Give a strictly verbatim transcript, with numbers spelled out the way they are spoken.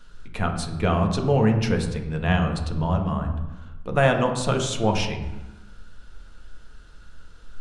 Cuts and guards are more interesting than ours to my mind, but they are not so swashing.